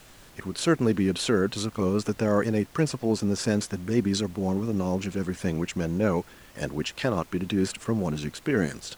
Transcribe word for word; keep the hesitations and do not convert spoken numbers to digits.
It would certainly be absurd to suppose that there are innate principles in the sense that babies are born with a knowledge of everything which men know, and which cannot be deduced from what is experienced.